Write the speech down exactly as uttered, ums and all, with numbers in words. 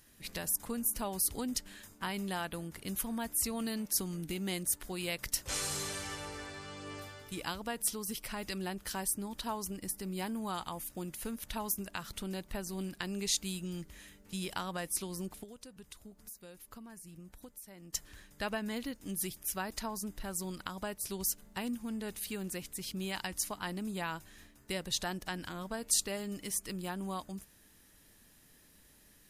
das Kunsthaus und Einladung, Informationen zum Demenzprojekt. Die Arbeitslosigkeit im Landkreis Nordhausen ist im Januar auf rund fünftausendachthundert Personen angestiegen. Die Arbeitslosenquote betrug zwölf Komma sieben Prozent. Dabei meldeten sich zweitausend Personen arbeitslos, hundertvierundsechzig mehr als vor einem Jahr. Der Bestand an Arbeitsstellen ist im Januar um